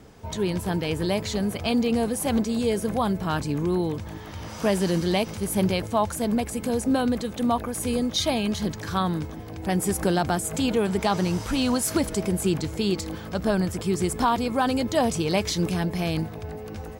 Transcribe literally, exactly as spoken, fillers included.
In Sunday's elections, ending over seventy years of one-party rule. President-elect Vicente Fox said Mexico's moment of democracy and change had come. Francisco Labastida of the governing P R I was swift to concede defeat. Opponents accuse his party of running a dirty election campaign.